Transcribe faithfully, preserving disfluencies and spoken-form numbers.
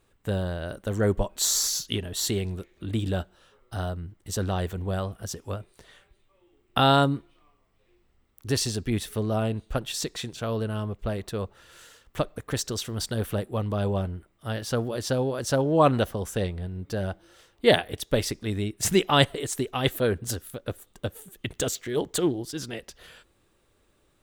the the robots, you know, seeing that Leela um, is alive and well, as it were. Um, this is a beautiful line. Punch a six-inch hole in armor plate, or pluck the crystals from a snowflake one by one. Uh, it's a it's a it's a wonderful thing, and uh, yeah, it's basically the it's the i it's the iPhones of, of of industrial tools, isn't it?